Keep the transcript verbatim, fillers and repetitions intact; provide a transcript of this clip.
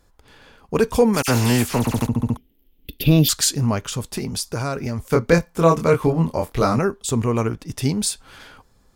Och det kommer en ny funktion Tasks in Microsoft Teams. Det här är en förbättrad version av Planner som rullar ut i Teams.